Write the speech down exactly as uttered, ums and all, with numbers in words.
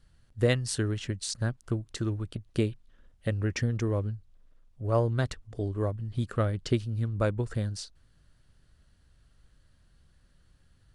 Then Sir Richard snapped to the wicket gate and returned to Robin. "Well met, bold Robin," he cried, taking him by both hands.